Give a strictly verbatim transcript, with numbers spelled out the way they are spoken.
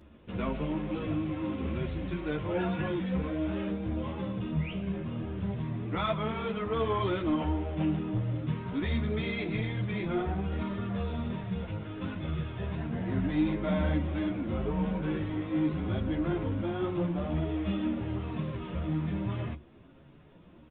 Southbound Blues, listen to that old road track. Drivers are rolling on, leaving me here behind. Give me back them good old days and let me ramble down the line.